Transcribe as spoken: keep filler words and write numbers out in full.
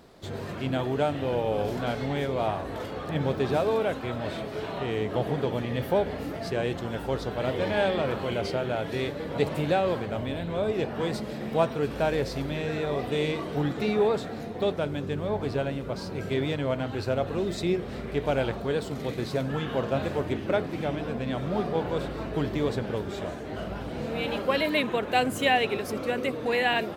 Inaugurando una nueva embotelladora que hemos, eh, en conjunto con INEFOP, se ha hecho un esfuerzo para tenerla, después la sala de destilado, que también es nueva, y después cuatro hectáreas y medio de cultivos totalmente nuevos que ya el año que viene van a empezar a producir, que para la escuela es un potencial muy importante porque prácticamente tenía muy pocos cultivos en producción. Muy bien, ¿y cuál es la importancia de que los estudiantes puedan